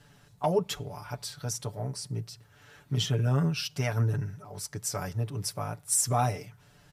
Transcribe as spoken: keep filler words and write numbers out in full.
Autor hat Restaurants mit Michelin-Sternen ausgezeichnet, und zwar zwei.